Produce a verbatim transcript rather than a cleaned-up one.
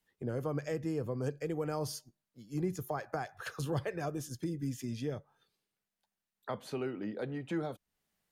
You know, if I'm Eddie, if I'm anyone else, you need to fight back, because right now this is P B C's year. Absolutely. And you do have